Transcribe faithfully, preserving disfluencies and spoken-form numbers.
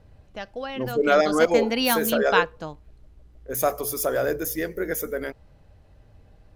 De acuerdo, no fue nada entonces nuevo, tendría un impacto. De, exacto, se sabía desde siempre que se tenían